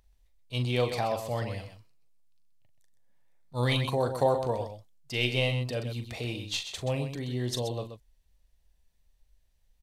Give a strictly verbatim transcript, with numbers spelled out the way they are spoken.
Indio, California. Marine Corps Corporal Dagan W. Page, twenty-three years old, of